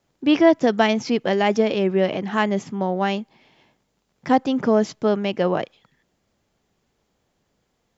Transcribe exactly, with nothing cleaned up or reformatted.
bigger turbines sweep a larger area and harness more wind cutting cost per megawatt